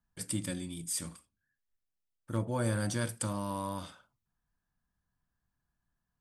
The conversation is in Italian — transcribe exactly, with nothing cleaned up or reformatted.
partite all'inizio, però poi a una certa